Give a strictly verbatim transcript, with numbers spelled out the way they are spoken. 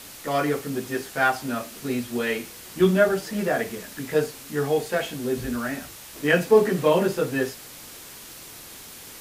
audio from the disc fast enough, please wait. You'll never see that again because your whole session lives in RAM. The unspoken bonus of this